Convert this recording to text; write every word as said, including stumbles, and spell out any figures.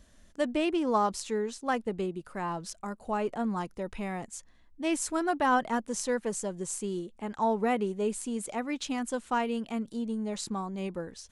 The baby lobsters, like the baby crabs, are quite unlike their parents. They swim about at the surface of the sea, and already they seize every chance of fighting and eating their small neighbors.